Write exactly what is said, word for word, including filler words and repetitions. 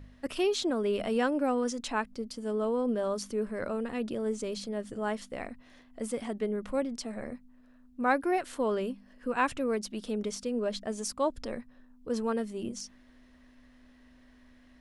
Occasionally, a young girl was attracted to the Lowell Mills through her own idealization of the life there, as it had been reported to her. Margaret Foley, who afterwards became distinguished as a sculptor, was one of these.